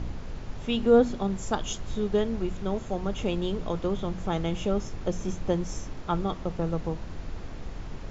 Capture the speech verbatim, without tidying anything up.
Figures on such students with no formal training or those on financial assistance are not available.